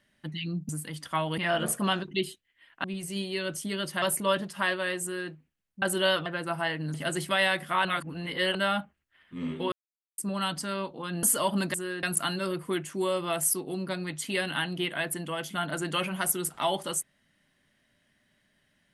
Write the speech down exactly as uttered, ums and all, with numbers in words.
Ding. Das ist echt traurig. Ja, das Ja. kann man wirklich, wie sie ihre Tiere, teil- was Leute teilweise, also da teilweise halten. Also ich war ja gerade in Irland Mhm. und Monate und es ist auch eine ganz, ganz andere Kultur, was so Umgang mit Tieren angeht, als in Deutschland. Also in Deutschland hast du das auch, dass